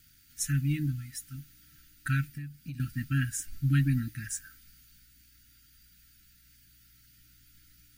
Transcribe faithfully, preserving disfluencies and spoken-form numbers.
Sabiendo esto, Carter y los demás vuelven a casa.